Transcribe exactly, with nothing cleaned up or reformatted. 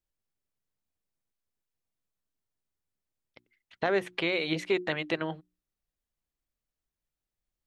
¿Sabes qué? Y es que también tenemos,